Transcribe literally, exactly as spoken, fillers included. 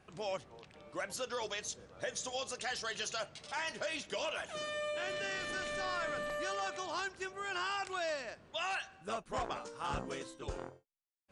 Board, grabs the drill bits, heads towards the cash register, and he's got it! And there's the siren! Your local home timber and hardware! What? The proper hardware store.